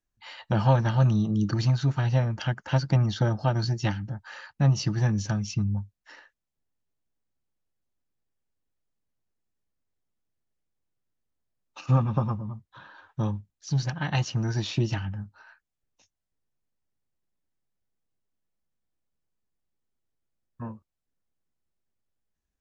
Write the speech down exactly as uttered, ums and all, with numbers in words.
然后然后你你读心术发现他他是跟你说的话都是假的，那你岂不是很伤心吗？嗯，是不是爱爱情都是虚假的？嗯